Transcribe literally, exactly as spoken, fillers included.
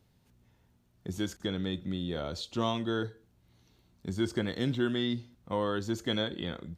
Is this going to make me uh, stronger? Is this going to injure me? Or is this going to, you know,